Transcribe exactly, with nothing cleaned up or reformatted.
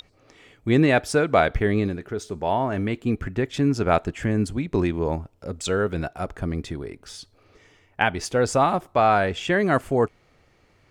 We end the episode by peering into the crystal ball and making predictions about the trends we believe we'll observe in the upcoming two weeks. Abby, start us off by sharing our four